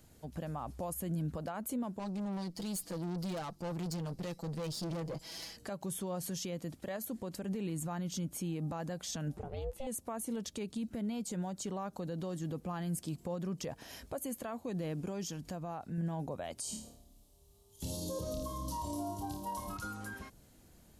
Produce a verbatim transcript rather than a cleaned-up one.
Prema poslednjim podacima poginulo je trista ljudi, a povređeno preko dve hiljade. Kako su Associated Pressu potvrdili zvaničnici Badakhshan provincije, spasilačke ekipe neće moći lako da dođu do planinskih područja, pa se strahuje da je broj žrtava mnogo veći.